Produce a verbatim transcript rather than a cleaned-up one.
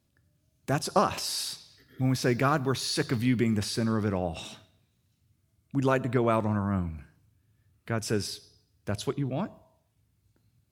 That's us when we say, God, we're sick of you being the center of it all. We'd like to go out on our own. God says, that's what you want?